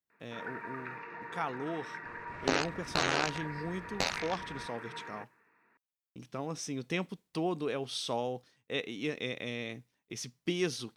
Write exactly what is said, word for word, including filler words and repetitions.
É, o, o, o calor, ele é um personagem muito forte no solo vertical. Então, assim, o tempo todo é o sol, é, é, é esse peso